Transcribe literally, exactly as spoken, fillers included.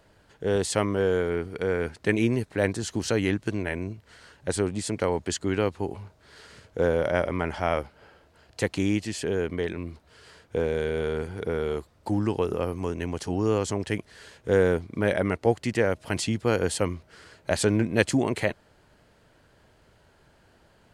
øh, som øh, øh, den ene plante skulle så hjælpe den anden. Altså ligesom der var beskyttere på, øh, at man har tagetes øh, mellem øh, øh, gulerødder mod nematoder og sådan ting. Øh, med, at man brugte de der principper, øh, som altså, naturen kan.